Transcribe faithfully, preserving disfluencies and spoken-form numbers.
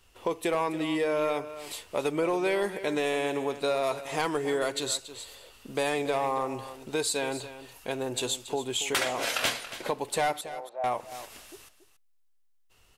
hooked it on the uh, uh, the middle there, and then with the hammer here I just banged on this end and then just pulled it straight out. A couple taps out.